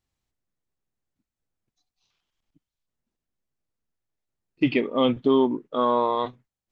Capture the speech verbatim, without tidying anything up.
ठीक है, अ, तो